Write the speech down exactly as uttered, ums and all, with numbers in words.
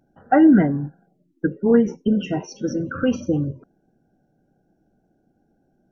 Omen, the boy's interest was increasing.